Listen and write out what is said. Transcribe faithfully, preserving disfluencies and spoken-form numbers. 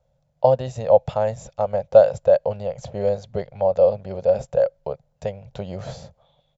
All these it opines are methods that only experienced brick model builders that would think to use